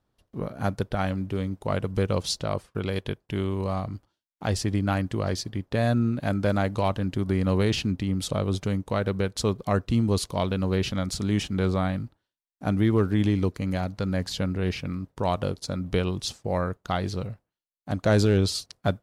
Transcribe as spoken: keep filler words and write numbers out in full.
at the time doing quite a bit of stuff related to um, I C D nine to I C D ten, and then I got into the innovation team, so I was doing quite a bit. So our team was called Innovation and Solution Design, and we were really looking at the next generation products and builds for Kaiser. And Kaiser is at